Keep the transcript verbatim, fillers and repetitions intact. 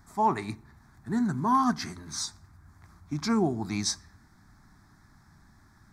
folly, and in the margins, he drew all these